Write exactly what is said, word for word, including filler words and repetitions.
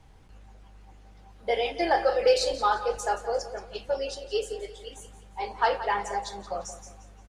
The rental accommodation market suffers from information asymmetries and high transaction costs.